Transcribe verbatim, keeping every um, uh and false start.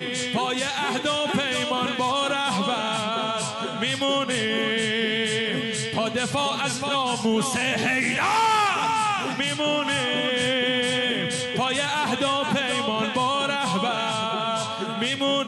پای عهد و پیمان با رهبر میمونیم، تا دفاع از ناموس حیدر میمونیم، پای عهد و پیمان با رهبر میمونیم.